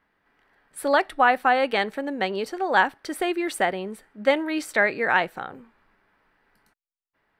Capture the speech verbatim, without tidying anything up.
Select Wi-Fi again from the menu to the left to save your settings, then restart your iPhone.